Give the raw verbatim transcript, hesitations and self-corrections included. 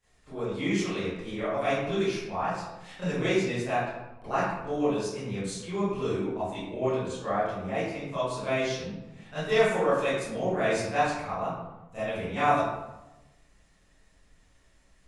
will usually appear of a bluish white, and the reason is that black borders in the obscure blue of the order described in the eighteenth observation, and therefore reflects more rays of that colour than of any other.